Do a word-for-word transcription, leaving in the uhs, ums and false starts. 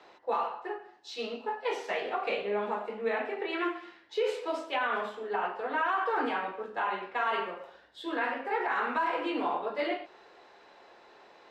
quattro, cinque e sei. Ok, ne abbiamo fatti due anche prima. Ci spostiamo sull'altro lato, andiamo a portare il carico sull'altra gamba e di nuovo delle